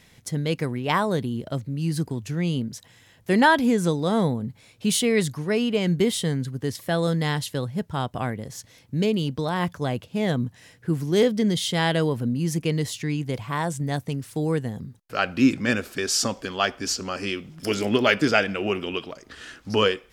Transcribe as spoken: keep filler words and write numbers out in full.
to make a reality of musical dreams. They're not his alone. He shares great ambitions with his fellow Nashville hip-hop artists, many black like him, who've lived in the shadow of a music industry that has nothing for them. I did manifest something like this in my head. It was going to look like this. I didn't know what it was going to look like. But